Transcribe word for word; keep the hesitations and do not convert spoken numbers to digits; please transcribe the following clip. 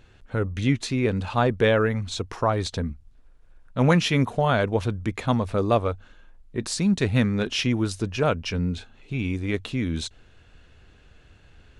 Her beauty and high bearing surprised him, and when she inquired what had become of her lover, it seemed to him that she was the judge and he the accused.